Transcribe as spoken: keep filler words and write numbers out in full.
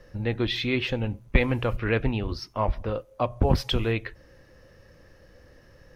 negotiation and payment of revenues of the apostolic